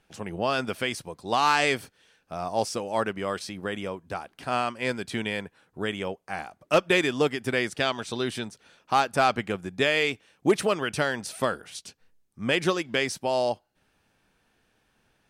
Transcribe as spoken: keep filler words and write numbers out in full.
twenty-one, the Facebook Live, uh, also R W R C radio dot com, and the TuneIn Radio app. Updated look at today's Commerce Solutions hot topic of the day. Which one returns first? Major League Baseball